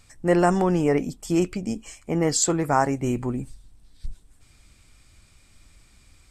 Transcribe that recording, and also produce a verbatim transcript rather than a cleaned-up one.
nell'ammonire i tiepidi e nel sollevare i deboli.